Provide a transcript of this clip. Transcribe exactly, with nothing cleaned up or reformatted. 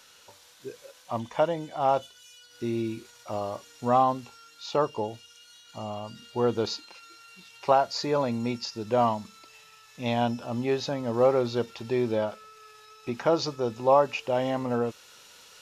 I'm cutting out the uh, round circle um, where the flat ceiling meets the dome, and I'm using a rotosip to do that. Because of the large diameter of